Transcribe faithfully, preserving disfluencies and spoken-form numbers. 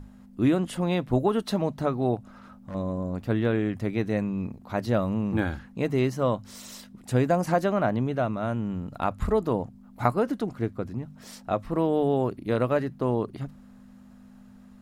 의원총회 보고조차 못하고 어, 결렬되게 된 과정에 네. 대해서 저희 당 사정은 아닙니다만 앞으로도 과거에도 좀 그랬거든요. 앞으로 여러 가지 또 협